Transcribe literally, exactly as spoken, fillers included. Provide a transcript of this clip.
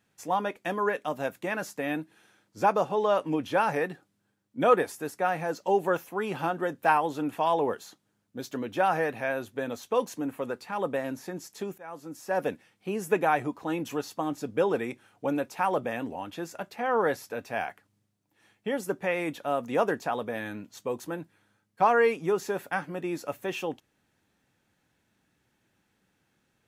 Islamic Emirate of Afghanistan, Zabihullah Mujahid. Notice this guy has over three hundred thousand followers. Mister Mujahid has been a spokesman for the Taliban since two thousand seven. He's the guy who claims responsibility when the Taliban launches a terrorist attack. Here's the page of the other Taliban spokesman, Qari Yusuf Ahmadi's official